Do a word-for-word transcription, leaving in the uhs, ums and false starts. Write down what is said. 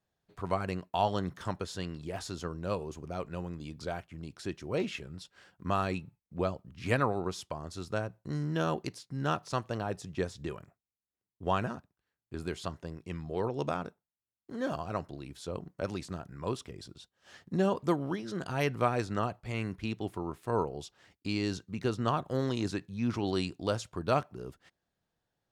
providing all-encompassing yeses or nos without knowing the exact unique situations, my, well, general response is that no, it's not something I'd suggest doing. Why not? Is there something immoral about it? No, I don't believe so, at least not in most cases. No, the reason I advise not paying people for referrals is because not only is it usually less productive,